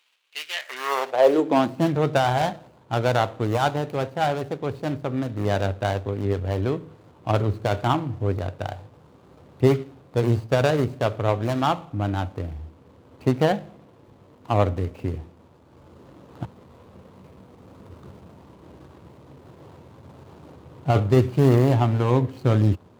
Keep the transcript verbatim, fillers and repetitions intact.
ठीक है, वो वैल्यू कांस्टेंट होता है, अगर आपको याद है तो अच्छा है, वैसे क्वेश्चन सब में दिया रहता है कोई ये वैल्यू और उसका काम हो जाता है। ठीक, तो इस तरह इसका प्रॉब्लम आप बनाते हैं। ठीक है, और देखिए अब देखिए हम लोग सॉल्यूशन